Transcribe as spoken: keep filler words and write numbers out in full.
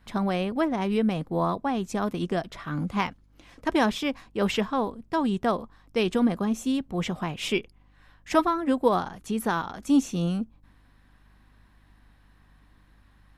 成为未来与美国外交的一个常态。他表示，有时候斗一斗对中美关系不是坏事。双方如果及早进行